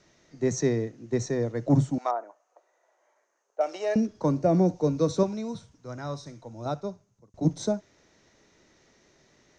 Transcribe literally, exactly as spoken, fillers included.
de ese, de ese recurso humano. También contamos con dos ómnibus donados en comodato por CUTSA.